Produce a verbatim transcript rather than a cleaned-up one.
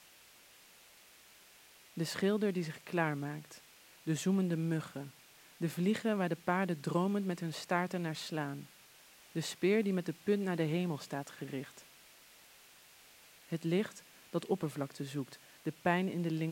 De schilder die zich klaarmaakt, de zoemende muggen, de vliegen waar de paarden dromend met hun staarten naar slaan, de speer die met de punt naar de hemel staat gericht. Het licht dat oppervlakte zoekt, de pijn in de